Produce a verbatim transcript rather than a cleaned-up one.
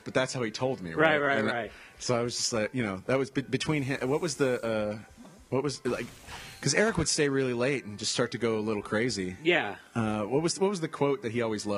but that's how he told me, right? Right, right, and right. So I was just like, you know, that was be between him. What was the, uh, what was like? Because Eric would stay really late and just start to go a little crazy. Yeah. Uh, what was what was the quote that he always loved?